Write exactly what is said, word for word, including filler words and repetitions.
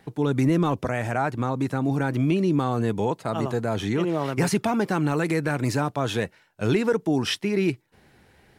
Pule by nemal prehrať, mal by tam uhrať minimálne bod, aby ano, teda žil. Ja si pamätám na legendárny zápas, že Liverpool štyri,